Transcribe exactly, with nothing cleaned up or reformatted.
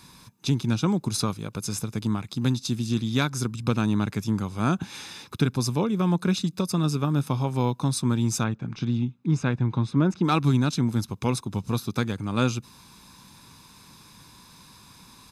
Dzięki naszemu kursowi A P C Strategii Marki będziecie wiedzieli, jak zrobić badanie marketingowe, które pozwoli wam określić to, co nazywamy fachowo consumer insightem, czyli insightem konsumenckim, albo inaczej mówiąc po polsku, po prostu tak jak należy.